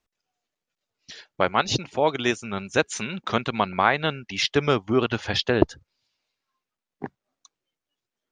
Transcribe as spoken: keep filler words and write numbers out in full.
Bei manchen vorgelesenen Sätzen könnte man meinen, die Stimme würde verstellt.